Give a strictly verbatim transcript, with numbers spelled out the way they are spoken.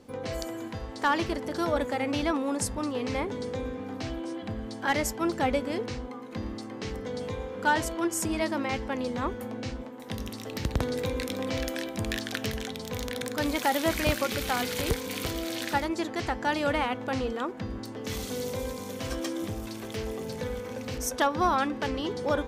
தாளிக்கிறதுக்கு ஒரு கரண்டியில் மூணு ஸ்பூன் எண்ணெய், அரை ஸ்பூன் கடுகு, கால் ஸ்பூன் சீரகம் ஆட் பண்ணிடலாம். கொஞ்சம் கருவேப்பிலையை போட்டு தாளித்து கடைஞ்சிருக்க தக்காளியோடு ஆட் பண்ணிடலாம். ஸ்டவ்வை ஆன் பண்ணி ஒரு